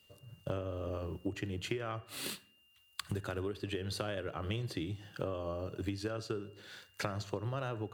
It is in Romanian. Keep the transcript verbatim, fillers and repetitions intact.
uh, ucenicia de care vorbește James Sire, a minții, uh, vizează transformarea